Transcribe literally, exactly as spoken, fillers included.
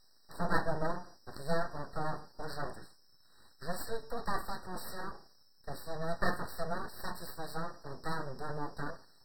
probablement bien encore aujourd'hui. Je suis tout à fait conscient que ce n'est pas forcément satisfaisant en termes de montant